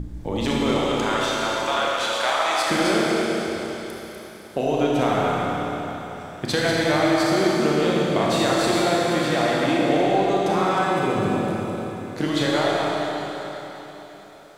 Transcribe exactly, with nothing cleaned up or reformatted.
어, 이 정도 영어 다 all the time. 제가 이제 God is good 그러면 마치 약속을 하는 듯이 아이들이 all the time 그러면 그리고 제가